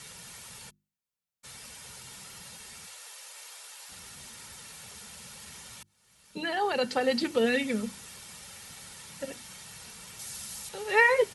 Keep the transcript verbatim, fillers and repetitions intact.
Não, era toalha de banho.